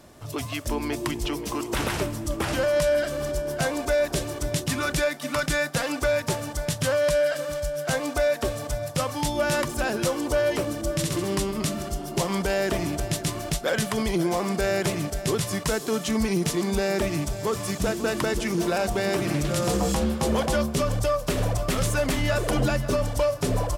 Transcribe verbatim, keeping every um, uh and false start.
Ojibo make we choco. Yeah, and bed. Kilo day, kilo day, and bed. Yeah, and bed. Double X L long bed. Mm, one berry. Berry for me, one berry. Ó ti pẹ́ tójú mi ti ń lẹ́rì. Mo ti pẹ́ pẹ́ pẹ́ ju blackberry lọ. Mo jókòó tó, ló ṣe mi yàtú like Coco.